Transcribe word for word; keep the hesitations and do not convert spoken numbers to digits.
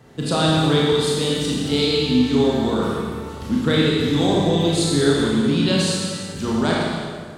the time we're able to spend today in your word. We pray that your Holy Spirit would lead us, direct